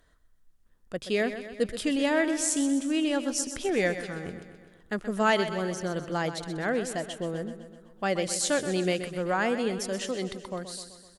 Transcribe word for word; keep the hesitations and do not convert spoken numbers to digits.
But here, the peculiarity seemed really of a superior kind, and provided one is not obliged to marry such women, why they certainly make a variety in social intercourse,